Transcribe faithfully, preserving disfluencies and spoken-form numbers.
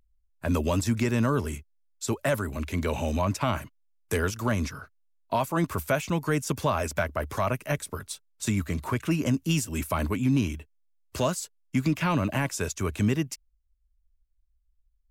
and the ones who get in early so everyone can go home on time. There's Grainger, offering professional-grade supplies backed by product experts so you can quickly and easily find what you need. Plus, you can count on access to a committed team.